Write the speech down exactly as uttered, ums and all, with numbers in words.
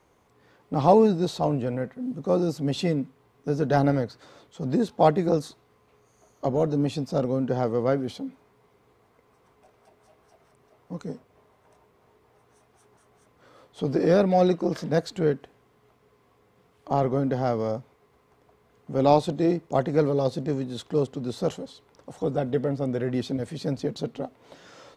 Now, how is this sound generated? Because this machine there is a dynamics. So, these particles about the machines are going to have a vibration. Okay. So, the air molecules next to it are going to have a velocity, particle velocity which is close to the surface. Of course, that depends on the radiation efficiency, et cetera.